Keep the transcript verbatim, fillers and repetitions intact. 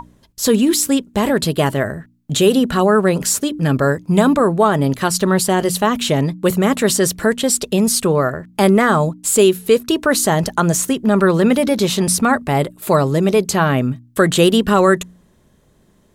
so you sleep better together. J D Power ranks Sleep Number number one in customer satisfaction with mattresses purchased in-store. And now, save fifty percent on the Sleep Number Limited Edition Smart Bed for a limited time. For J D Power